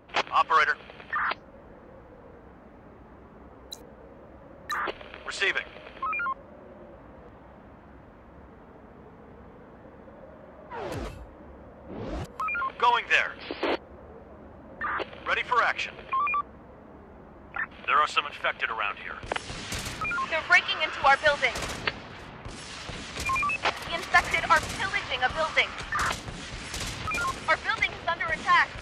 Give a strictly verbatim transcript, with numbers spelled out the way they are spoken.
Operator. Receiving. Going there. Ready for action. There are some infected around here. They're breaking into our building. The infected are pillaging a building. Our building is under attack.